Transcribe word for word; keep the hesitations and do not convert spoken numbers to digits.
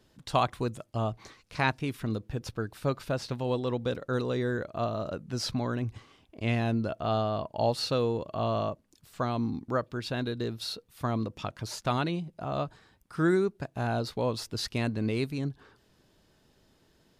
talked with uh, Kathy from the Pittsburgh Folk Festival a little bit earlier uh, this morning, and uh, also uh, from representatives from the Pakistani uh, group as well as the Scandinavian